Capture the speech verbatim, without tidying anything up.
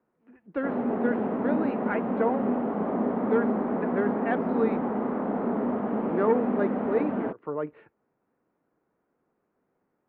there's there's really I don't there's there's absolutely no like play here for like